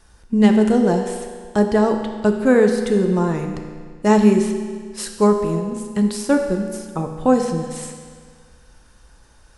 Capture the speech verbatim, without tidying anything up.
Nevertheless, a doubt occurs to the mind, that is, scorpions and serpents are poisonous.